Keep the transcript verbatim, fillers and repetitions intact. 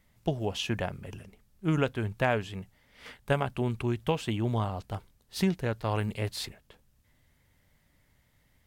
puhua sydämelleni. Yllätyin täysin. Tämä tuntui tosi Jumalalta, siltä jota olin etsinyt.